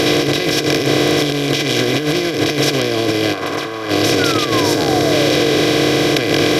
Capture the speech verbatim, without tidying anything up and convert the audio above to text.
It takes, when you choose your interview, it takes away all the, uh, so check this out. Wait.